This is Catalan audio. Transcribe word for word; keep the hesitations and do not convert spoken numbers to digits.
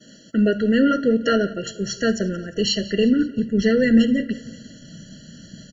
Embatumeu la tortada pels costats amb la mateixa crema i poseu-hi ametlla picada.